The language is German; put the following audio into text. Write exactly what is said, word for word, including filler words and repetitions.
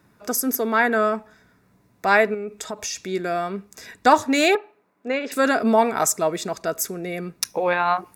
Das sind so meine beiden Top-Spiele. Doch, nee, nee, ich würde Among Us, glaube ich, noch dazu nehmen. Oh ja.